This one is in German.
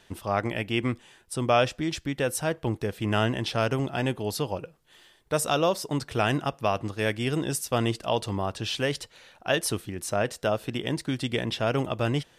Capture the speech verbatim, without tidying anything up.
Fragen ergeben. Zum Beispiel spielt der Zeitpunkt der finalen Entscheidung eine große Rolle. Das Alofs und Klein abwartend reagieren ist zwar nicht automatisch schlecht, allzu viel Zeit darf für die endgültige Entscheidung aber nicht